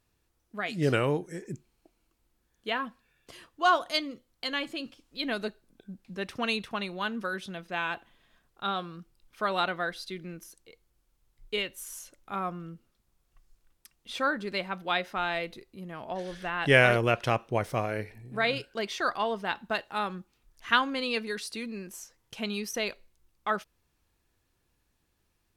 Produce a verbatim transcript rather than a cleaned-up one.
Right. You know? It, yeah. Well, and, and I think, you know, the, the twenty twenty-one version of that, um, for a lot of our students, it's, um, sure, do they have Wi-Fi, do, you know, all of that. Yeah, right? Laptop Wi-Fi. Right? Yeah. Like, sure, all of that. But um, how many of your students can you say are